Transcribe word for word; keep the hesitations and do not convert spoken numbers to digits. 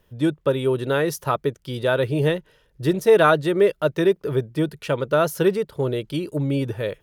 विद्युत परियोजनाएं स्थापित की जा रही हैं, जिनसे राज्य में अतिरिक्त विद्युत क्षमता सृजित होने की उम्मीद है।